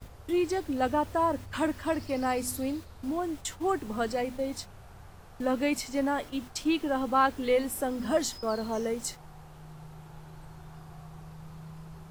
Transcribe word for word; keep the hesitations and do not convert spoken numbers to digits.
फ्रिजक लगातार खड़खड़ केनाइ सुनि मोन छोट भऽ जाइत अछि। लगैछ जेना ई ठीक रहबाक लेल संघर्ष कऽ रहल अछि।